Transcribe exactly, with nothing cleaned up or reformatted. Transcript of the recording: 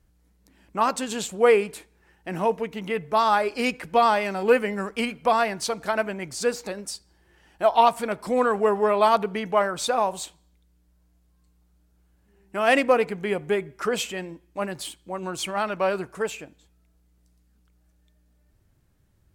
Not to just wait and hope we can get by, eke by in a living or eke by in some kind of an existence, off in a corner where we're allowed to be by ourselves. You know, anybody can be a big Christian when it's when we're surrounded by other Christians.